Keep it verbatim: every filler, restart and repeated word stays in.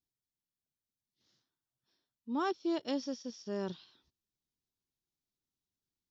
мафия ссср